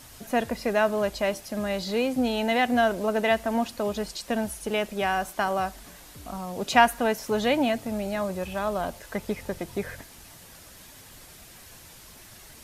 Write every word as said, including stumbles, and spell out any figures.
Церковь всегда была частью моей жизни, и, наверное, благодаря тому, что уже с четырнадцати лет я стала э, участвовать в служении, это меня удержало от каких-то таких